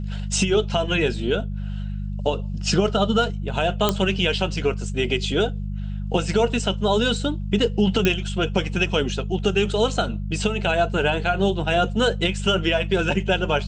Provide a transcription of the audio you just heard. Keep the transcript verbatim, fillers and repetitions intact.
C E O Tanrı yazıyor. O sigorta adı da hayattan sonraki yaşam sigortası diye geçiyor. O sigortayı satın alıyorsun. Bir de Ultra Deluxe paketi de koymuşlar. Ultra Deluxe alırsan bir sonraki hayatında, reenkarne olduğun hayatında ekstra V I P özelliklerle başlıyor.